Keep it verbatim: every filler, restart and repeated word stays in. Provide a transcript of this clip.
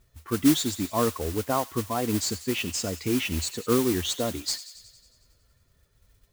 produces the article without providing sufficient citations to earlier studies.